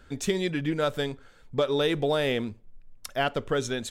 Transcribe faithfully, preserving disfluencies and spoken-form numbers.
continue to do nothing but lay blame at the president's